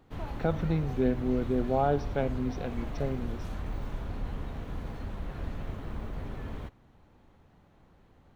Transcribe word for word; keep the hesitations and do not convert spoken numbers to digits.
Accompanying them were their wives, families, and retainers.